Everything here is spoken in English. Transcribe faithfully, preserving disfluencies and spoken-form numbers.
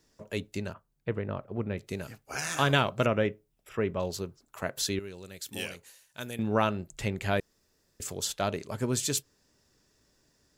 eat dinner every night. I wouldn't eat dinner. Yeah, wow. I know, but I'd eat three bowls of crap cereal the next morning yeah. and then run ten K before study. Like it was just